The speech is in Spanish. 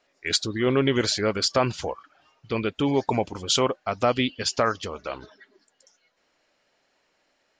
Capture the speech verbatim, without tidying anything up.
Estudió en la Universidad de Stanford, donde tuvo como profesor a David Starr Jordan.